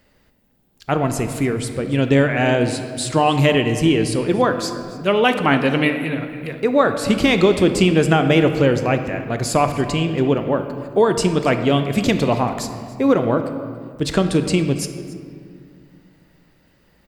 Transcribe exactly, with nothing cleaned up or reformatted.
I don't want to say fierce, but, you know, they're as strong-headed as he is, so it works. They're like-minded. I mean, you know, yeah. It works. He can't go to a team that's not made of players like that. Like a softer team, it wouldn't work. Or a team with, like, young... If he came to the Hawks, it wouldn't work. But you come to a team with